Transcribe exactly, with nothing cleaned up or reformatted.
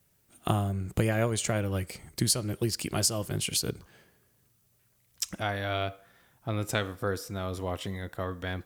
Um, but yeah, I always try to like do something to at least keep myself interested. I, uh, I'm the type of person that was watching a cover band